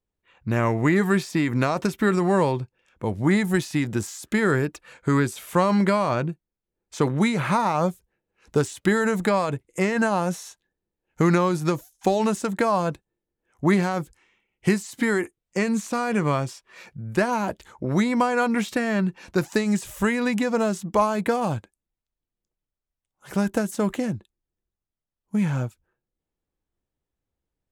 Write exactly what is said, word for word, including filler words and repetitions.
Now we've received not the spirit of the world, but we've received the Spirit who is from God. So we have the Spirit of God in us, who knows the fullness of God. We have His Spirit inside of us, that we might understand the things freely given us by God. Like, let that soak in. We have